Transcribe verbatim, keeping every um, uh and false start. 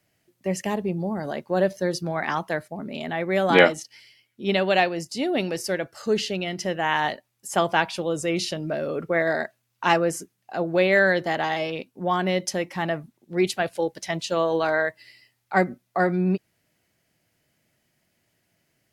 there's got to be more. Like, what if there's more out there for me? And I realized, yeah. you know, what I was doing was sort of pushing into that self-actualization mode where I was aware that I wanted to kind of reach my full potential or, or, or